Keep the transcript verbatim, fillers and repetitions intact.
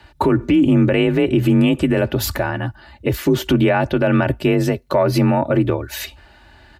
Colpì in breve i vigneti della Toscana e fu studiato dal marchese Cosimo Ridolfi.